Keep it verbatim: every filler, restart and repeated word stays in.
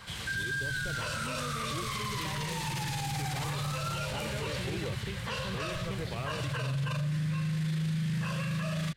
এই দশটা বাড়ানোর সাথে বাড়াবাড়ি করা